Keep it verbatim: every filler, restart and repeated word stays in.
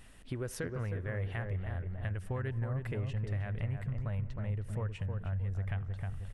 He was certainly a very happy man, and afforded no occasion to have any complaint made of fortune on his account.